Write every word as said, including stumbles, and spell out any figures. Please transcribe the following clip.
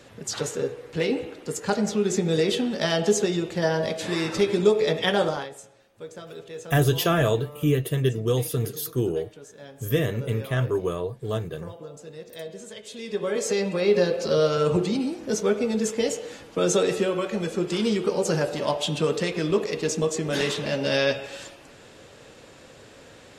It's just a plane that's cutting through the simulation, and this way you can actually take a look and analyze. For example, if there's As a child, he attended Wilson's school, then in Camberwell, London. And this is actually the very same way that uh, Houdini is working in this case. So if you're working with Houdini, you can also have the option to take a look at your smoke simulation and uh,